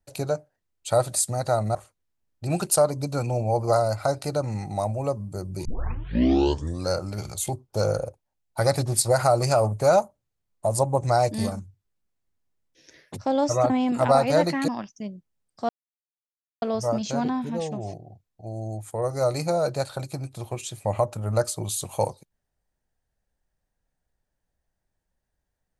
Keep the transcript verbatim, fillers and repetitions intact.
كده، مش عارف انت سمعت عنها. دي ممكن تساعدك جدا النوم. هو بيبقى حاجه كده معموله ب... ب... ل- لصوت آه، حاجات انت بتسرحي عليها او بتاع، هتظبط معاكي امم. يعني. خلاص هبعت تمام، هبعتها اوعدك لك كده. انا قلت لي. خلاص ماشي هبعتها لك وانا كده هشوف. و... وفرجي عليها، دي هتخليك ان انت تخش في مرحله الريلاكس والاسترخاء.